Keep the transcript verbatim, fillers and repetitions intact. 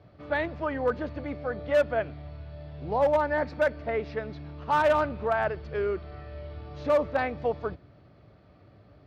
thankful you were just to be forgiven. Low on expectations, high on gratitude. So thankful for